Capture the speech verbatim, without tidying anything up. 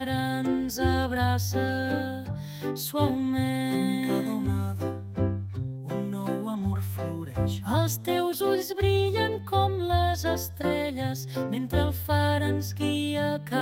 ens abraça suaument. Cada onada un nou amor floreix. Els teus ulls brillen com les estrelles mentre el far ens guia.